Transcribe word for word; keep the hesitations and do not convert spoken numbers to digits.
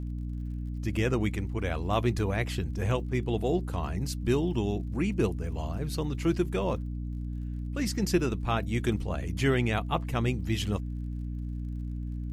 Together we can put our love into action to help people of all kinds build or rebuild their lives on the truth of God. Please consider the part you can play during our upcoming Vision of